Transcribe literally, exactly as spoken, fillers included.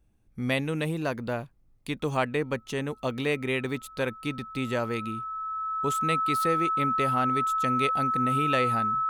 ਮੈਨੂੰ ਨਹੀਂ ਲੱਗਦਾ ਕਿ ਤੁਹਾਡੇ ਬੱਚੇ ਨੂੰ ਅਗਲੇ ਗ੍ਰੇਡ ਵਿੱਚ ਤਰੱਕੀ ਦਿੱਤੀ ਜਾਵੇਗੀ। ਉਸ ਨੇ ਕਿਸੇ ਵੀ ਇਮਤਿਹਾਨ ਵਿੱਚ ਚੰਗੇ ਅੰਕ ਨਹੀਂ ਲਏ ਹਨ।